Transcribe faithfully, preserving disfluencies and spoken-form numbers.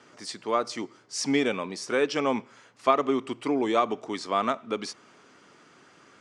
situaciju smirenom i sređenom, farbaju tu trulu jabuku izvana da bi